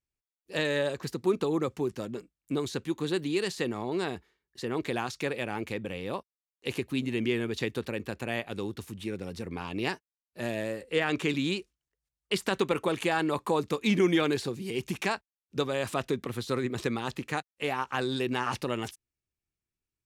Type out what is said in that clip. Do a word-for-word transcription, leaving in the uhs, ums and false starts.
Ehm, a questo punto uno appunto n non sa più cosa dire se non se non che Lasker era anche ebreo e che quindi nel millenovecentotrentatré ha dovuto fuggire dalla Germania, ehm, e anche lì è stato per qualche anno accolto in Unione Sovietica, dove ha fatto il professore di matematica e ha allenato la naz